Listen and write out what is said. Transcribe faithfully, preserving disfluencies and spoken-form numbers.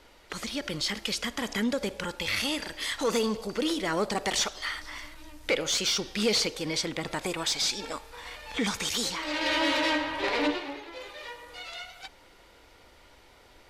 Podría pensar que está tratando de proteger o de encubrir a otra persona. Pero si supiese quién es el verdadero asesino, lo diría.